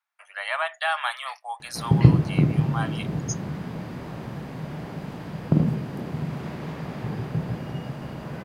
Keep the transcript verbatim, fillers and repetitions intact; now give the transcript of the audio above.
Nga yabadde amanyi okwogeza obulungi ebyuma bye.